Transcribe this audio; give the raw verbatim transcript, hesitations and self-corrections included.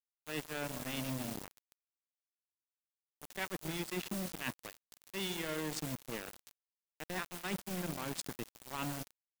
pleasure, meaning and work. We'll chat with musicians and athletes, C E Os and parents about making the most of this one